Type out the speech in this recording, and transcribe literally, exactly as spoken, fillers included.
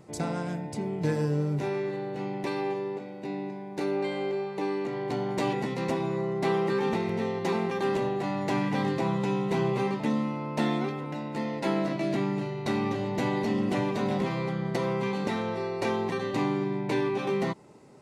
time to live.